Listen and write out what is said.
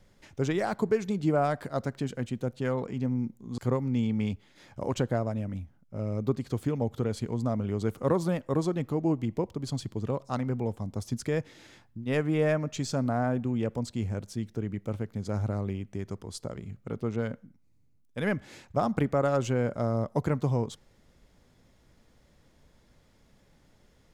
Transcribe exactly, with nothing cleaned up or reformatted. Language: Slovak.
Takže ja ako bežný divák a taktiež aj čitateľ idem s skromnými očakávaniami do týchto filmov, ktoré si oznámil Jozef. Rozhodne, rozhodne Cowboy Bebop, to by som si pozrel, anime bolo fantastické. Neviem, či sa nájdú japonskí herci, ktorí by perfektne zahrali tieto postavy, pretože, ja neviem, vám pripadá, že uh, okrem toho